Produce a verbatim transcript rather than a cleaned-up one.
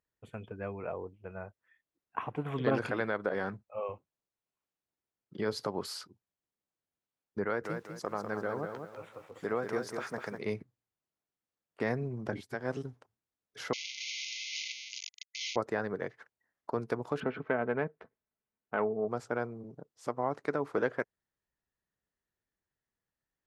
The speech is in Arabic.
مثلًا تداول أو إن أنا حطيته في إيه اللي دماغك ليه؟ خلّاني أبدأ يعني؟ آه. يا اسطى بُص، دلوقتي صلّى على النبي الأول، عليه الصلاة والسلام. دلوقتي يا اسطى إحنا كان إيه، كان باشتغل شغّوط يعني من الآخر، كنت باخش أشوف إعلانات أو مثلًا صفحات كده وفي الآخر